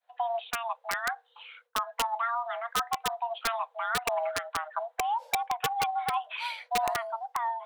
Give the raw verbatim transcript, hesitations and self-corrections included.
tin sai lệch đó. Còn từ đâu mà nó có cái thông tin sai lệch đó thì mình hoàn toàn không biết, đó là thông tin thôi. Nhưng mà cũng từ